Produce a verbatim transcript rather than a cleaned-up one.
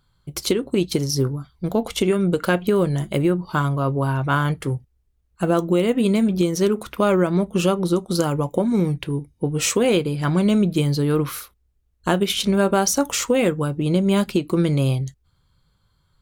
Tikirikwikirizibwa nk'oku kiri omu bika byona eby'obuhangwa bw'abantu. Abagwere baine emigyenzo erikutwarwamu okujaguza okuzaarwa kw'omuntu, obushwere hamwe n'emigyenzo y'orufu. Abaishiki nibabaasa kushwerwa baine emyaka ikumi n'ena.